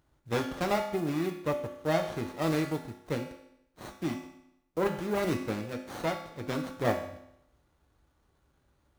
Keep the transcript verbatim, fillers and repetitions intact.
They cannot believe that the flesh is unable to think, speak, or do anything except against God.